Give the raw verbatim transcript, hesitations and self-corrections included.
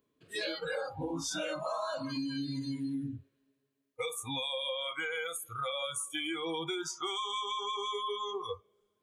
и препушивали. О славе страстью дышу,